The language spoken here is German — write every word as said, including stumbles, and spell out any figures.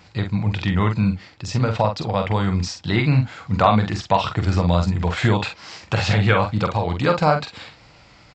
eben unter die Noten des Himmelfahrtsoratoriums legen. Und damit ist Bach gewissermaßen überführt, dass er hier wieder parodiert hat.